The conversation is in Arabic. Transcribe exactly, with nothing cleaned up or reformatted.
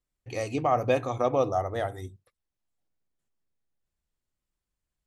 اجيب عربيه كهرباء ولا عربيه عاديه؟